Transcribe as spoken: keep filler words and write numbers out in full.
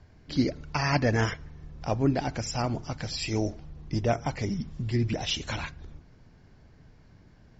ke adana abin da aka samu aka siyo idan aka yi girbi a shekara.